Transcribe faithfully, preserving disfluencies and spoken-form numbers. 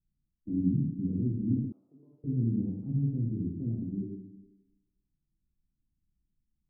Oui, le régime a proportionnellement avantagé les salariés